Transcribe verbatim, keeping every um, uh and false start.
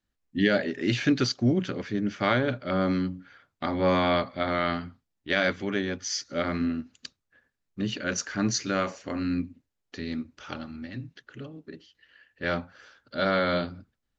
Ja, ich finde das gut, auf jeden Fall. Ähm, aber äh, ja, er wurde jetzt ähm, nicht als Kanzler von dem Parlament, glaube ich. Ja, äh,